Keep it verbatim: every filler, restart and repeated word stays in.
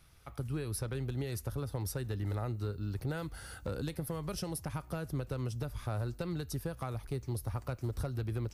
أدوية وسبعين بالمئة يستخلصهم صيدلي من عند الكنام، لكن فما برشا مستحقات ما تمش دفعها. هل تم الاتفاق على حكاية المستحقات المتخلدة بذمة